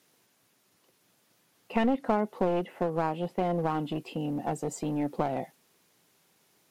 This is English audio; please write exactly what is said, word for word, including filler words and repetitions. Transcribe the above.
Kanatkar played for Rajasthan Ranji team as a senior player.